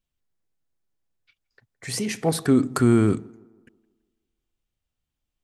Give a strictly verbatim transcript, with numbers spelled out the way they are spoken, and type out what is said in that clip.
Tu sais, je pense que, que